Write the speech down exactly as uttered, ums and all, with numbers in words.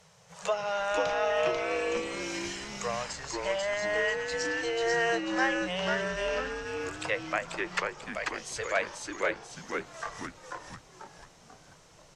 Bronx's hand, just hit my hand. Okay, bye. Okay, bye. Bye. Say bye. Say bye. Say bye.